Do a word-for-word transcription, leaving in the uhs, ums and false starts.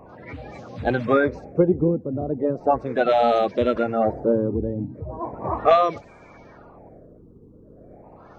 and it works pretty good, but not against something that are better than us uh, with aim. Um,